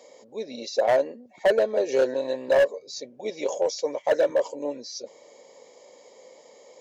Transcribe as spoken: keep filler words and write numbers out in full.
wid yesɛan ḥala-ma jehlen-nneɣ seg wid ixuṣṣen ḥala-ma xnunesen.